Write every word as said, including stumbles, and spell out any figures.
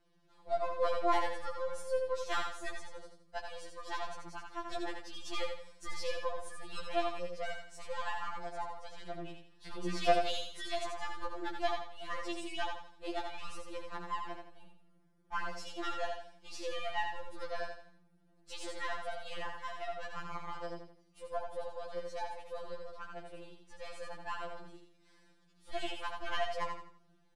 为了这公司不想生存，本来是不想常常看着门几千，这些公司也没有别人，谁要来好好的找这些能力？像这些力，之前常常都不能用，你还继续用，你的名是偏袒他的能力。还有其他的一些原来工作的，即使他有专业，让他没有办法好好的去工作，或者是要去做任何他的决议，这也是很大的问题。所以反过来讲，